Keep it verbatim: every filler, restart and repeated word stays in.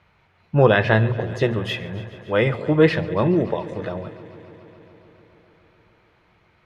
木兰山古建筑群为湖北省文物保护单位。